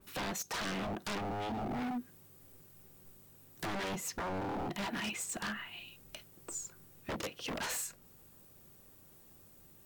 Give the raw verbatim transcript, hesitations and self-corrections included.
first time alone, and I swoon and I sigh. It's ridiculous.